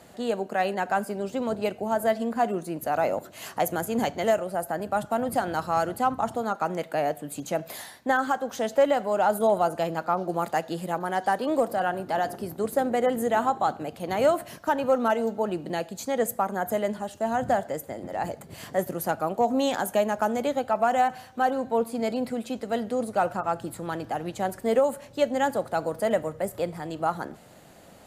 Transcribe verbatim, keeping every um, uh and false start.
Կիև Ուկրաինական զինուժի մոտ երկու հազար հինգ հարյուր զինծառայող։ Այս մասին հայտնել է Ռուսաստանի պաշտպանության նախարարության պաշտոնական ներկայացուցիչը։ Նա հատուկ շեշտել է, որ Ազով ազգայնական գումարտակի հրամանատարին գործարանի տարածքից դուրս են բերել զրահապատ մեքենայով, քանի որ Մարիուպոլի բնակիչները սպառնացել են հաշվեհարդար տեսնել նրա հետ։ Ըստ ռուսական կողմի ազգայնականների ղեկավարը մարիուպոլցիներին թույլ չի տվել դուրս գալ քաղաքից հումանիտար միջանցքներով եւ նրանց օգտագործել է որպես կենդանի վահան։